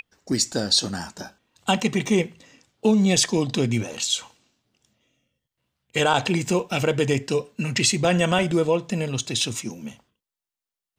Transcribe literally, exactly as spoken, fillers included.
questa sonata, anche perché ogni ascolto è diverso. Eraclito avrebbe detto: non ci si bagna mai due volte nello stesso fiume.